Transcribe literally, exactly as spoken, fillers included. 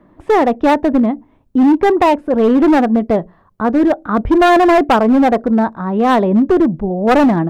Tax അടയ്ക്കാത്തതിന് income tax raid നടന്നിട്ട് അതൊരു അഭിമാനമായി പറഞ്ഞു നടക്കുന്ന അയാൾ എന്തൊരു ബോറനാണ്.